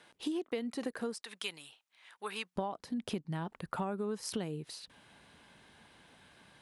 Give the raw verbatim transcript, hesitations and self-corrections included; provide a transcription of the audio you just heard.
He had been to the coast of Guinea, where he bought and kidnapped a cargo of slaves.